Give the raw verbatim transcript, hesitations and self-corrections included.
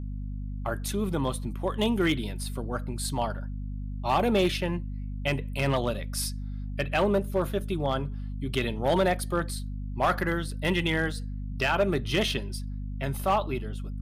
are two of the most important ingredients for working smarter: automation and analytics. At Element four fifty-one, you get enrollment experts, marketers, engineers, data magicians, and thought leaders with